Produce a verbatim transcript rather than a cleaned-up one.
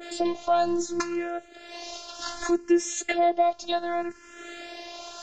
some friends, we uh, put this kind of back together.